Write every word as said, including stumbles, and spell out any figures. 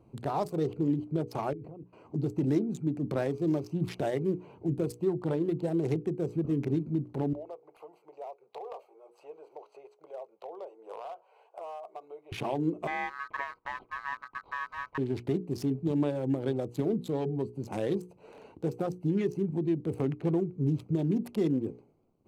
Gasrechnung nicht mehr zahlen kann und dass die Lebensmittelpreise massiv steigen und dass die Ukraine gerne hätte, dass wir den Krieg mit pro Monat mit fünf Milliarden Dollar finanzieren. Das macht sechzig Milliarden Dollar im Jahr. Äh, man möge schauen, diese Städte sind, nur mal eine Relation zu haben, was das heißt, dass das Dinge sind, wo die Bevölkerung nicht mehr mitgehen wird.